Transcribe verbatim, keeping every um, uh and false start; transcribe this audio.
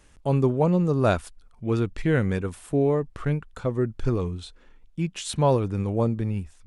On the one on the left was a pyramid of four print-covered pillows, each smaller than the one beneath.